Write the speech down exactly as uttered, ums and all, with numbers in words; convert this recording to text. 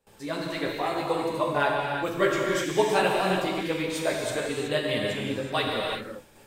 The Undertaker finally going to come back with retribution. What kind of Undertaker can we expect? It's going to be the Dead Man. It's going to be the Piper.